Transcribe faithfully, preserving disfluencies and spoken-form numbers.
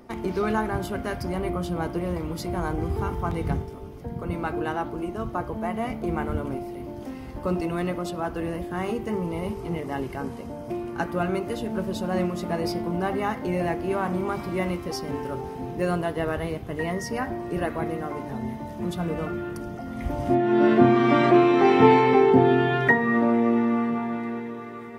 Y tuve la gran suerte de estudiar en el Conservatorio de Música de Andújar Juan de Castro, con Inmaculada Pulido, Paco Pérez y Manolo Mestre. Continué en el Conservatorio de Jaén y terminé en el de Alicante. Actualmente soy profesora de música de secundaria y desde aquí os animo a estudiar en este centro, de donde os llevaréis experiencias y recuerdos inolvidables. Un saludo.